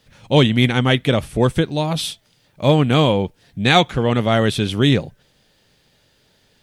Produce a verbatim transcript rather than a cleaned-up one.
Oh, you mean I might get a forfeit loss? Oh, no. Now coronavirus is real.